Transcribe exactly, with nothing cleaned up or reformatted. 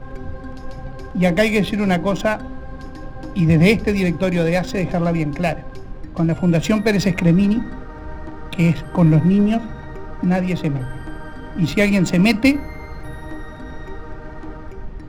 Y acá hay que decir una cosa, y desde este directorio de A C E dejarla bien clara. Con la Fundación Pérez Escremini, que es con los niños, nadie se mete. Y si alguien se mete,